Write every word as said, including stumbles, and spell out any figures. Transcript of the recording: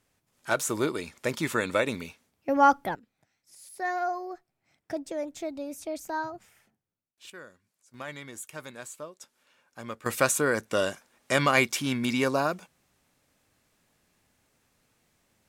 Absolutely. Thank you for inviting me. You're welcome. So, could you introduce yourself? Sure. So my name is Kevin Esvelt. I'm a professor at the M I T Media Lab.